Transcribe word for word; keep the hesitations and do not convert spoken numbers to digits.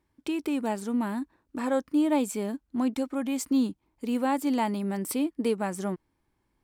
गुवाहाटी दैबाज्रुमा भारतनि रायजो मध्य प्रदेशनि रीवा जिल्लानि मोनसे दैबाज्रुम।